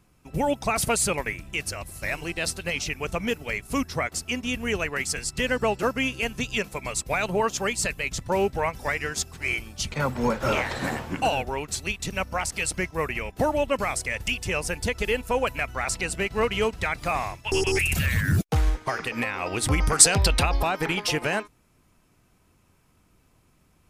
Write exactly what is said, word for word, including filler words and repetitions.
World-class facility. It's a family destination with a midway, food trucks, Indian relay races, dinner bell derby, and the infamous wild horse race that makes pro bronc riders cringe. Cowboy up. Yeah. All roads lead to Nebraska's Big Rodeo, Burwell, Nebraska. Details and ticket info at nebraskas big rodeo dot com. We'll be there. Mark it now as we present the top five at each event.